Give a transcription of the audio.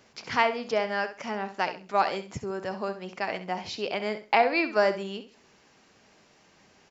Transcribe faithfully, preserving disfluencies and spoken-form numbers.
Kylie Jenner kind of like brought into the whole makeup industry, and then everybody